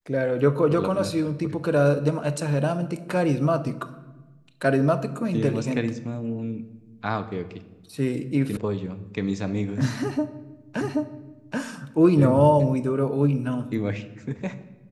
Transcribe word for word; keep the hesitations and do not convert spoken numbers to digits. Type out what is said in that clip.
Claro, yo, co- yo conocí un tipo que era dema- exageradamente carismático, carismático e Tiene más inteligente. carisma un... Ah, ok, ok. Sí, y... Que f- pollo, que mis amigos. Uy, no, muy duro, uy, no. Imagínate.